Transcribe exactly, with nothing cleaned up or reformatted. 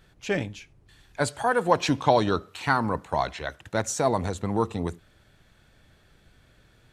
change. As part of what you call your camera project, B'Tselem has been working with